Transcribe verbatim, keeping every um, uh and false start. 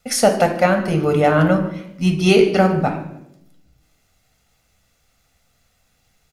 Ex attaccante ivoriano Didier Drogba.